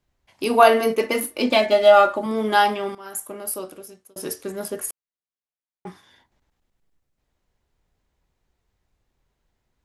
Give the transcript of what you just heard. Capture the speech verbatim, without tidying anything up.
Igualmente, pues ella ya lleva como un año más con nosotros, entonces pues nos extraña.